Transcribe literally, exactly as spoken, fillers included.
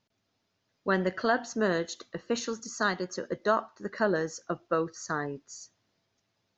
When the clubs merged, officials decided to adopt the colours of both sides.